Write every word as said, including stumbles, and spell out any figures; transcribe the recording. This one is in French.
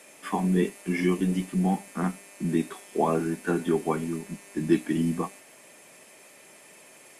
formait juridiquement un des trois États du Royaume des Pays-Bas.